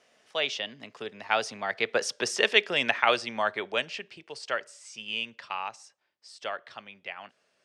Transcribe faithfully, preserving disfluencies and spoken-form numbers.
Inflation, including the housing market, but specifically in the housing market, when should people start seeing costs start coming down?